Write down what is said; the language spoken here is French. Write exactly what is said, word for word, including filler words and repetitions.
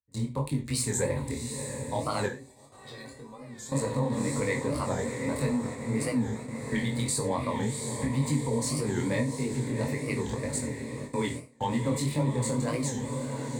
dit pour qu'ils puissent les alerter. En parallèle, sans attendre mes collègues de travail, ma famille, mes amis. Plus vite ils seront informés, plus vite ils pourront s'isoler eux-mêmes et éviter d'infecter d'autres personnes. Oui, en identifiant les personnes à risque,